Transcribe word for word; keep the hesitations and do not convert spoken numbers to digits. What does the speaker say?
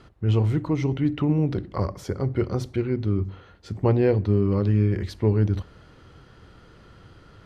Mais genre, vu qu'aujourd'hui, tout le monde a- s'est un peu inspiré de cette manière d'aller explorer des trucs.